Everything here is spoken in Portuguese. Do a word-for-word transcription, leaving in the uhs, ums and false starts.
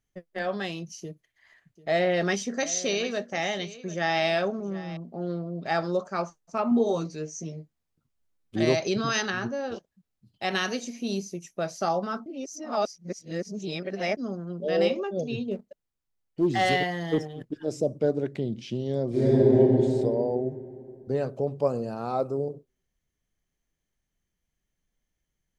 realmente. É, mas fica cheio até, né? Tipo, já é um, um, é um local famoso, assim. É, e não é nada, é nada difícil, tipo, é só uma pista, assim, né? Não, não é nem uma trilha. Pois é, eu É, subi nessa pedra quentinha, vendo o pôr do sol, bem acompanhado.